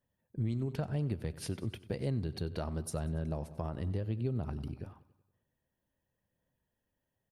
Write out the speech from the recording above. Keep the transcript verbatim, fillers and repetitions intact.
Minute eingewechselt und beendete damit seine Laufbahn in der Regionalliga.